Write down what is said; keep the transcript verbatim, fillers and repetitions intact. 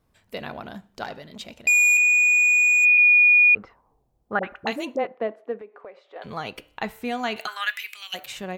then I want to dive in and check it out. Like, I think that that's the big question. Like, I feel like a lot of people are like, should I